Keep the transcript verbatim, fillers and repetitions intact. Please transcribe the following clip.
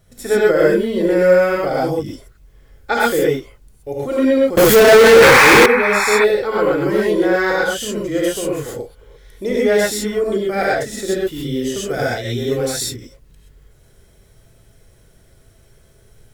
tire ba ni na ba hodi afei okunini kɔsɛre wiase amanaman na asomdwe sonfo ni wiase woni ba atitire pie so ba ɛyɛ masibi